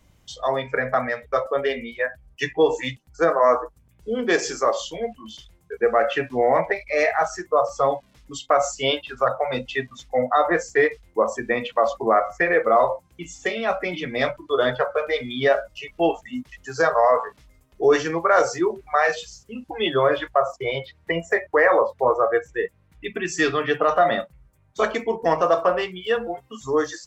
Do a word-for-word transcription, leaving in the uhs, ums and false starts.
ao enfrentamento da pandemia de covid dezenove. Um desses assuntos, debatido ontem, é a situação dos pacientes acometidos com A V C, o acidente vascular cerebral, e sem atendimento durante a pandemia de covid dezenove. Hoje, no Brasil, mais de cinco milhões de pacientes têm sequelas pós-A V C e precisam de tratamento. Só que, por conta da pandemia, muitos hoje